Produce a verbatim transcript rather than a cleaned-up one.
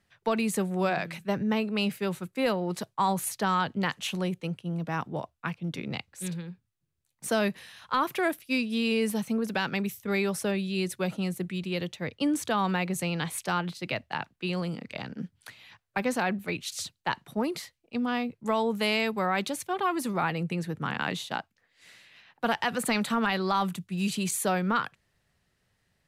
bodies of work that make me feel fulfilled, I'll start naturally thinking about what I can do next. Mm-hmm. So after a few years, I think it was about maybe three or so years working as a beauty editor at InStyle magazine, I started to get that feeling again. I guess I'd reached that point in my role there where I just felt I was writing things with my eyes shut. But at the same time, I loved beauty so much.